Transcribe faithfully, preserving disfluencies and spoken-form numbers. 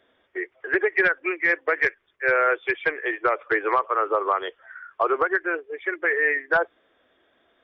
ځکه چې راتلونکي بجټ سیشن اجلاس په زما په نظر باندې او د بجټ سیشن په اجلاس